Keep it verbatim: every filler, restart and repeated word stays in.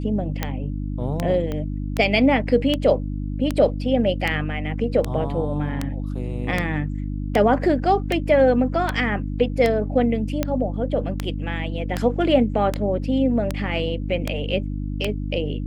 ที่เมืองไทย อ๋อ เออ แต่นั้นน่ะ คือพี่จบ พี่จบที่อเมริกามานะ พี่จบอ๋อ ปโทมา โอเค อ่า แต่ว่าคือก็ไปเจอมันก็อ่าไปเจอคนหนึ่งที่เขาบอกเขาจบอังกฤษมาเนี่ยแต่เขาก็เรียนปโทที่เมืองไทยเป็นเอเอสเอสเอ